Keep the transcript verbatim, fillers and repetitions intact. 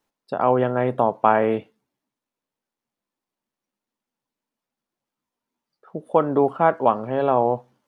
จะเอายังไงต่อไปทุกคนดูคาดหวังให้เรา